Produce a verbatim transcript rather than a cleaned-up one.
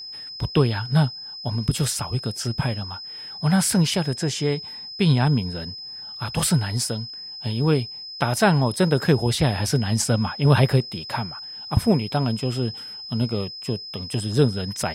不对啊，那我们不就少一个支派了吗？哦，那剩下的这些便雅悯人啊，都是男生，呃、因为打仗哦，真的可以活下来还是男生嘛，因为还可以抵抗嘛。啊，妇女当然就是、呃、那个就等就是任人宰